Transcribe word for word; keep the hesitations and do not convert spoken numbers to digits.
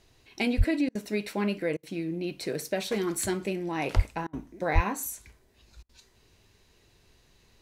And you could use a three twenty grit if you need to, especially on something like um, brass.